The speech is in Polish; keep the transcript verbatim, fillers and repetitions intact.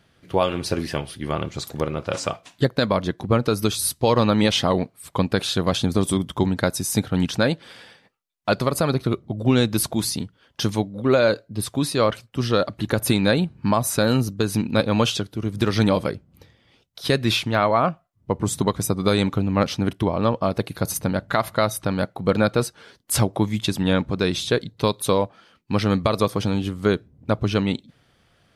wirtualnym serwisem obsługiwanym przez Kubernetesa. Jak najbardziej. Kubernetes dość sporo namieszał w kontekście właśnie wzorców komunikacji synchronicznej, ale to wracamy do takiej ogólnej dyskusji. Czy w ogóle dyskusja o architekturze aplikacyjnej ma sens bez znajomości architektury wdrożeniowej? Kiedyś miała, po prostu była kwestia, dodajemy kolejną maszynę wirtualną, ale taki system jak Kafka, system jak Kubernetes całkowicie zmieniają podejście i to, co możemy bardzo łatwo osiągnąć w, na poziomie